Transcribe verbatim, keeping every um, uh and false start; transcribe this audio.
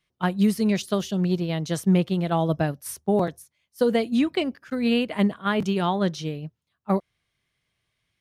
uh, using your social media and just making it all about sports so that you can create an ideology